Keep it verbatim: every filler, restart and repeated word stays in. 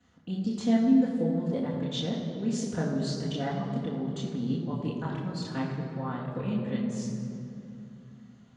In determining the form of the aperture, we suppose the jamb of the door to be of the utmost height required for entrance.